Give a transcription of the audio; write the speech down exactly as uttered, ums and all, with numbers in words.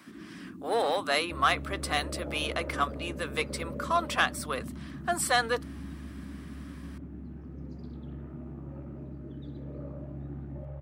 Or they might pretend to be a company the victim contracts with and send the